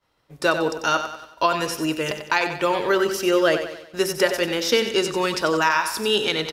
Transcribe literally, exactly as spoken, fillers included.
doubled up on this leave-in. I don't really feel like this definition is going to last me an